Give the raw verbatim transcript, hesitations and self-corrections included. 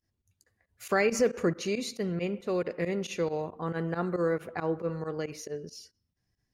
Fraser produced and mentored Earnshaw on a number of album releases.